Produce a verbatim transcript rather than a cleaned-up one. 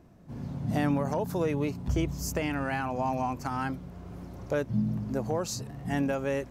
And we're hopefully we keep staying around a long, long time. But the horse end of it